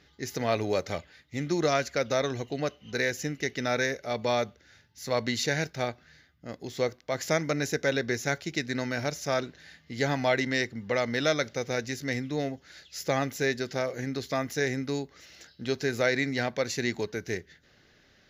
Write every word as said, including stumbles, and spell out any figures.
इस्तेमाल हुआ था। हिंदू राज का दारुल हुकूमत दरिया सिंध के किनारे आबाद स्वाबी शहर था। उस वक्त पाकिस्तान बनने से पहले बैसाखी के दिनों में हर साल यहाँ माड़ी में एक बड़ा मेला लगता था, जिसमें हिंदुओं स्थान से जो था हिंदुस्तान से हिंदू जो थे ज़ायरीन यहाँ पर शरीक होते थे।